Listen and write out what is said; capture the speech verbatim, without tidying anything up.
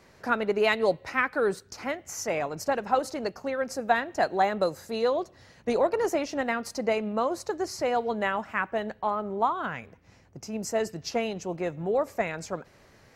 Coming to the annual Packers tent sale. Instead of hosting the clearance event at Lambeau Field, the organization announced today most of the sale will now happen online. The team says the change will give more fans from